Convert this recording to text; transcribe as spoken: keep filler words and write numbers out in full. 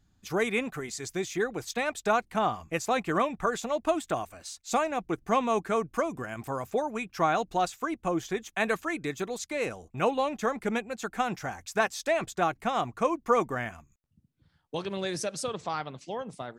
Rate increases this year with Stamps dot com. It's like your own personal post office. Sign up with promo code PROGRAM for a four-week trial plus free postage and a free digital scale. No long-term commitments or contracts. That's Stamps dot com, code PROGRAM. Welcome to the latest episode of Five on the Floor on the Five